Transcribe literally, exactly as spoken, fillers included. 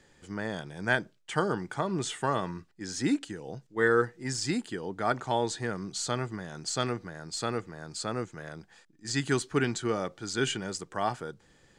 man. And that term comes from Ezekiel, where Ezekiel, God calls him son of man, son of man, son of man, son of man. Ezekiel's put into a position as the prophet